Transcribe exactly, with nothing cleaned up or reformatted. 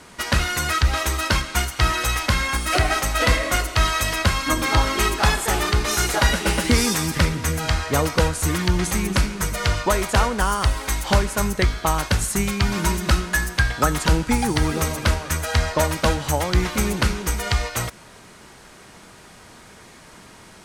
有個小仙，為找那開心的八仙，雲層飄來，降到海邊。